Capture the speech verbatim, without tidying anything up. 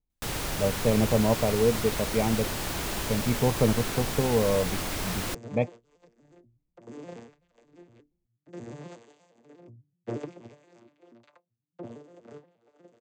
لو تشتغل مثلا مواقع الويب، ففي عندك كان في كورس انا كنت شفته آه، بي- باك.